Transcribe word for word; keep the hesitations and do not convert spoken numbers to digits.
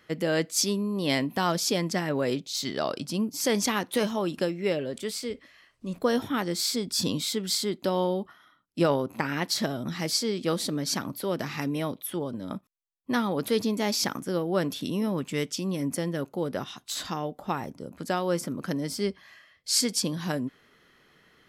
觉得今年到现在为止哦，已经剩下最后一个月了，就是你规划的事情是不是都有达成，还是有什么想做的还没有做呢？那我最近在想这个问题，因为我觉得今年真的过得超快的，不知道为什么，可能是事情很